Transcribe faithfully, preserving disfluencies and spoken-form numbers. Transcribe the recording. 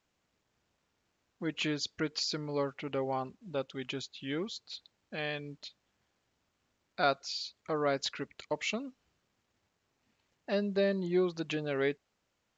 which is pretty similar to the one that we just used, and add a write script option, and then use the generate